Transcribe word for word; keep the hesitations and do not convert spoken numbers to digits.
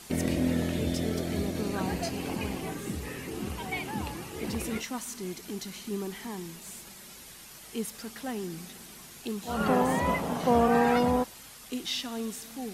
It's communicated in a variety of ways. It is entrusted into human hands, is proclaimed in human spirit. It shines forth